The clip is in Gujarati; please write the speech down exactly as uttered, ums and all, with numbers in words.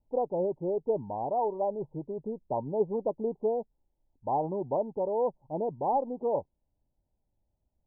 મિત્ર કહે છે કે મારા ઓરડાની સ્થિતિથી તમને શું તકલીફ છે? બારણું બંધ કરો અને બહાર નીકળો.